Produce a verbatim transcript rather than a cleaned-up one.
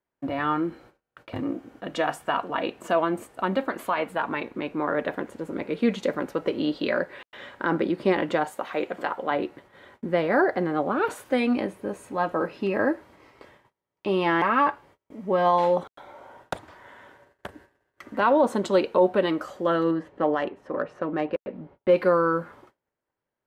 down can adjust that light. So on, on different slides that might make more of a difference. It doesn't make a huge difference with the E here, um, but you can't adjust the height of that light there. And then the last thing is this lever here, and that will that will essentially open and close the light source, so make it bigger